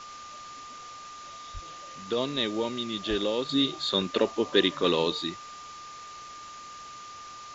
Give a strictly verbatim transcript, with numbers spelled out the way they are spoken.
Donne e uomini gelosi son troppo pericolosi.